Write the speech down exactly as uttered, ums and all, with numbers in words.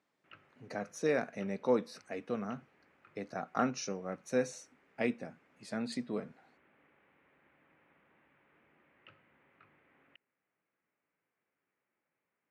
Gartzea Enekoitz aitona eta Antso Gartzez aita izan zituen.